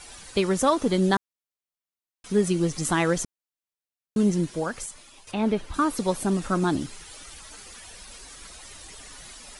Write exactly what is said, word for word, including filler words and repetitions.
They resulted in nothing. Lizzie was desirous of spoons and forks, and if possible some of her money.